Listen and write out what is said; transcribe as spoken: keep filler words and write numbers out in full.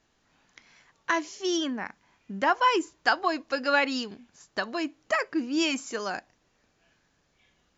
афина давай с тобой поговорим с тобой так весело